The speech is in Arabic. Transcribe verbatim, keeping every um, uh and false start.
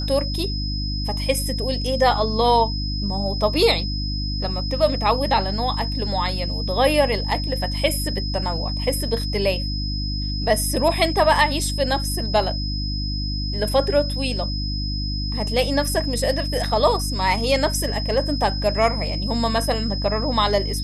تركي، فتحس تقول ايه ده، الله. ما هو طبيعي لما بتبقى متعود على نوع اكل معين وتغير الاكل فتحس بالتنوع، تحس باختلاف. بس روح انت بقى عيش في نفس البلد لفترة طويلة، هتلاقي نفسك مش قادر ت... خلاص، ما هي نفس الاكلات انت هتكررها. يعني هم مثلا هتكررهم على الاسبوع